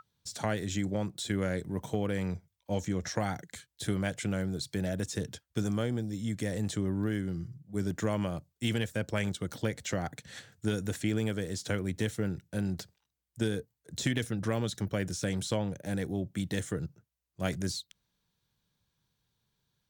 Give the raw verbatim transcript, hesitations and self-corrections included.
as tight as you want to a recording of your track to a metronome that's been edited. But the moment that you get into a room with a drummer, even if they're playing to a click track, the the feeling of it is totally different. And the two different drummers can play the same song and it will be different. Like there's